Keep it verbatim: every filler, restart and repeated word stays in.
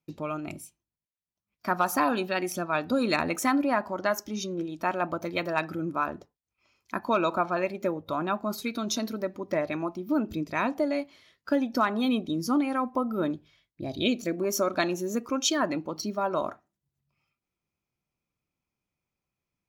și polonezi. Ca vasal lui Vladislav al doilea, Alexandru i-a acordat sprijin militar la bătălia de la Grunwald. Acolo, cavalerii teutoni au construit un centru de putere, motivând, printre altele, că lituanienii din zonă erau păgâni, iar ei trebuie să organizeze cruciade împotriva lor.